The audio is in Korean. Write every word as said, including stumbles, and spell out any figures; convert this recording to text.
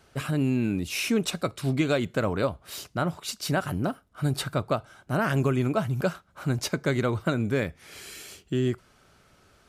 하는 쉬운 착각 두 개가 있다라고 그래요. 나는 혹시 지나갔나? 하는 착각과 나는 안 걸리는 거 아닌가? 하는 착각이라고 하는데, 이